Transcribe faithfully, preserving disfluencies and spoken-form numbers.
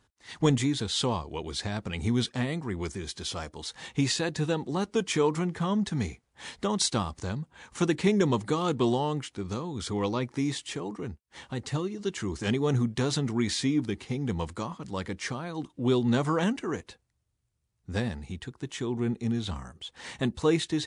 When Jesus saw what was happening, he was angry with his disciples. He said to them, "Let the children come to me. Don't stop them, for the kingdom of God belongs to those who are like these children. I tell you the truth, anyone who doesn't receive the kingdom of God like a child will never enter it." Then he took the children in his arms and placed his